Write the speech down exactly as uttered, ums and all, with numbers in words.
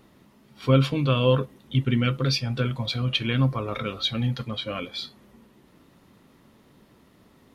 Fue el fundador y primer presidente del Consejo Chileno para las Relaciones Internacionales.